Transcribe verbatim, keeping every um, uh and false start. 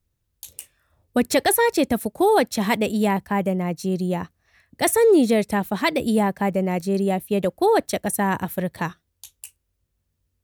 Wacce ƙasa ce ta fi kowacce haɗa iyaka da Najeriya? Ƙasar Nijar ta fi haɗa iyaka da Najeriya fiye da kowace ƙasa a Afirka.